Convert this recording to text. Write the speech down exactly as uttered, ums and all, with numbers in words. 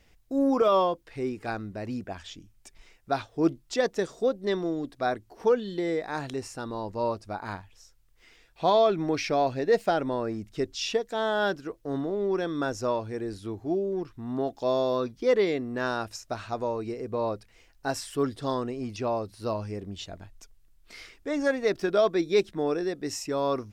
او را پیغمبری بخشید و حجت خود نمود بر کل اهل سماوات و ارض. حال مشاهده فرمایید که چقدر امور مظاهر ظهور مغایر نفس و هوای عباد از سلطان ایجاد ظاهر می شود. بگذارید ابتدا به یک مورد بسیار